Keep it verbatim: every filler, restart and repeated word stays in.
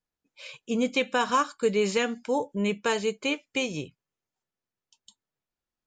Il n'était pas rare que des impôts n'aient pas été payés.